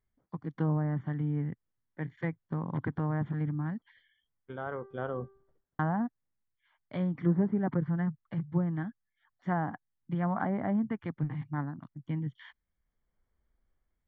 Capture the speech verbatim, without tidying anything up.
o que todo vaya a salir perfecto o que todo vaya a salir mal. Claro, claro. E incluso si la persona es, es buena, o sea, digamos, hay, hay gente que pues es mala, ¿no? ¿Entiendes?